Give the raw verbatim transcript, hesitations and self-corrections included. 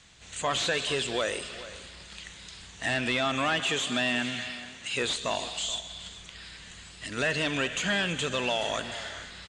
forsake his way, and the unrighteous man his thoughts. And let him return to the Lord,